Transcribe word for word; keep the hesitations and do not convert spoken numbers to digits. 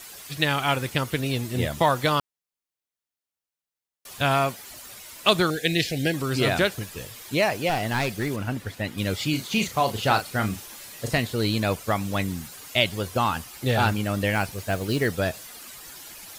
He's now out of the company and, and yeah. far gone. Uh, other initial members yeah. of Judgment Day. Yeah, yeah, and I agree one hundred percent. You know, she's she's called the shots from essentially, you know, from when Edge was gone. Yeah. Um, you know, and they're not supposed to have a leader, but